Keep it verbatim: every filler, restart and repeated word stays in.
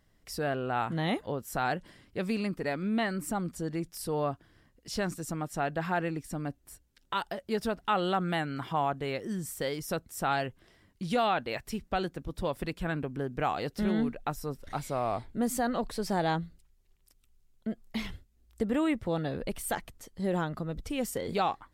sexuella Nej. och så här. Jag vill inte det, men samtidigt så känns det som att så här, det här är liksom ett, jag tror att alla män har det i sig, så att så här, gör det, tippa lite på tå, för det kan ändå bli bra. Jag tror mm. alltså, alltså men sen också så här, det beror ju på nu exakt hur han kommer bete sig. Ja.